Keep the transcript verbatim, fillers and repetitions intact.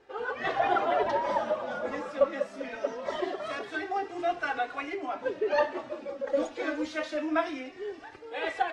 Bien sûr, bien sûr. C'est absolument épouvantable, croyez-moi. Donc, euh, vous cherchez à vous marier.